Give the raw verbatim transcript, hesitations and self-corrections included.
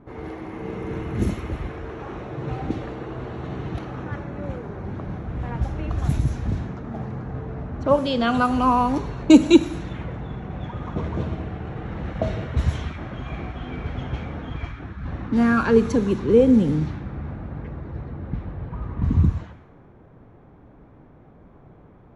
โชคดีนะน้องๆNow a little bit raining.